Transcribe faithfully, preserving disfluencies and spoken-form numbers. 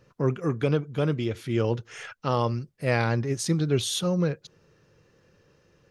or, or gonna gonna be a field, um, and it seems that there's so much